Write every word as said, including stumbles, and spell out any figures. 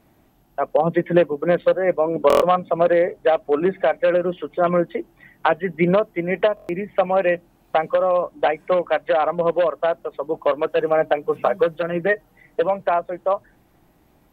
पहुंची भुवनेश्वर एवं वर्तमान समय जहाँ पुलिस कार्यालय सूचना मिली आज दिन तीन टा तीस समय दायित्व कार्य आरंभ हम अर्थात सब कर्मचारी माने स्वागत जनइबे एवं ता सहित